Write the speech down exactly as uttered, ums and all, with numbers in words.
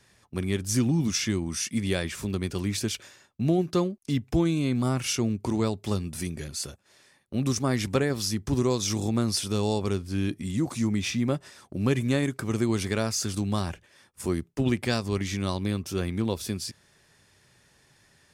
O marinheiro desilude os seus ideais fundamentalistas, montam e põem em marcha um cruel plano de vingança. Um dos mais breves e poderosos romances da obra de Yukio Mishima, O Marinheiro que Perdeu as Graças do Mar, foi publicado originalmente em mil novecentos